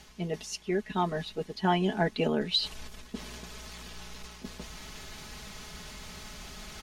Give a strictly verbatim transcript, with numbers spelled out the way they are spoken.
in obscure commerce with Italian art dealers.